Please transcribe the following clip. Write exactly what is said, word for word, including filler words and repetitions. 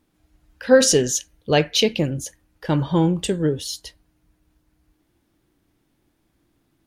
Curses, like chickens, come home to roost.